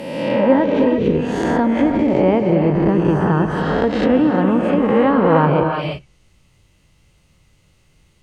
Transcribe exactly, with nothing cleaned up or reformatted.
यह क्षेत्र समृद्ध जैव विविधता के साथ पतझड़ी वनों से घिरा हुआ है।